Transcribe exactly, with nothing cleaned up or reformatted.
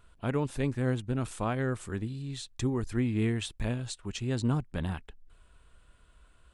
I don't think there has been a fire for these two or three years past which he has not been at.